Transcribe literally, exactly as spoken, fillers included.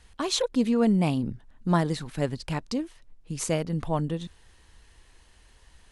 "I shall give you a name, my little feathered captive," he said and pondered.